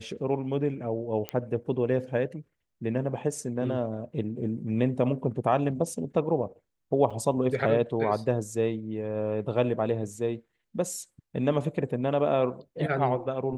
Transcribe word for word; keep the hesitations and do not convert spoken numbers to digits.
رول موديل او او حد قدوه ليا في حياتي، لان انا بحس ان مم. انا ال... ال... ان انت ممكن تتعلم بس من التجربه. هو حصل له ايه دي في حاجة حياته، كويسة. عداها ازاي، آه، اتغلب عليها ازاي. بس انما فكره ان انا بقى اقعد يعني بقى رول